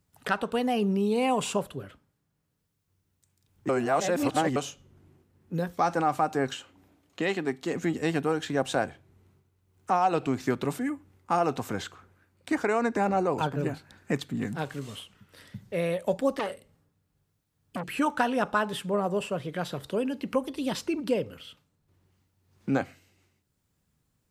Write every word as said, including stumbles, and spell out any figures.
κάτω από ένα ενιαίο software. Για όσο έφτιαξε, ναι. Πάτε να φάτε έξω και έχετε, και έχετε όρεξη για ψάρι. Άλλο του ηχθειοτροφείου, άλλο το φρέσκο. Και χρεώνεται αναλόγως. Έτσι πηγαίνει. Ακριβώς. Ε, οπότε η πιο καλή απάντηση που μπορώ να δώσω αρχικά σε αυτό είναι ότι πρόκειται για Steam Gamers. Ναι.